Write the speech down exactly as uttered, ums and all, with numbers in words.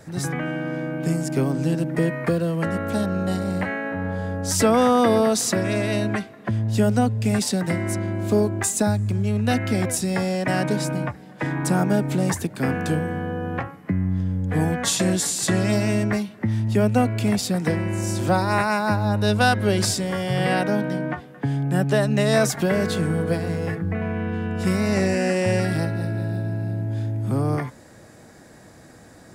Things go a little bit better when you plan it. So send me your location, let's focus on communicating. I just need time and place to come through. Won't you send me your location, let's ride the vibration. I don't need nothing else but you, babe. Yeah. Oh.